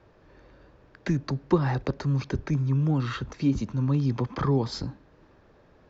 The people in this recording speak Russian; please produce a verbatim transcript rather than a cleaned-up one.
ты тупая потому что ты не можешь ответить на мои вопросы